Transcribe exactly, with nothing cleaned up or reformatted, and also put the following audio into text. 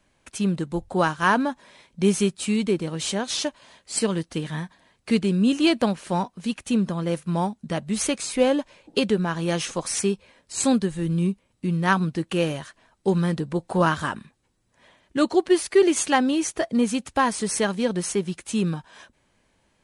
victimes de Boko Haram, des études et des recherches sur le terrain que des milliers d'enfants victimes d'enlèvements, d'abus sexuels et de mariages forcés sont devenus une arme de guerre aux mains de Boko Haram. Le groupuscule islamiste n'hésite pas à se servir de ces victimes